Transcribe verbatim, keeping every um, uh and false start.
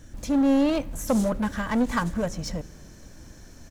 ทีนี้สมมตินะคะอันนี้ถามเผื่อเฉย